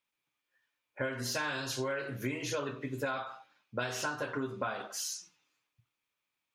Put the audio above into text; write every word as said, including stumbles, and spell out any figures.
Her designs were eventually picked up by Santa Cruz Bikes.